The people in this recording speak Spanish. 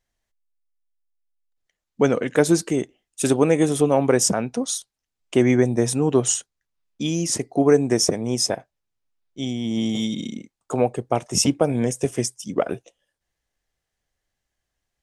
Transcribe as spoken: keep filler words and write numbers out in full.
Bueno, el caso es que se supone que esos son hombres santos que viven desnudos y se cubren de ceniza y como que participan en este festival.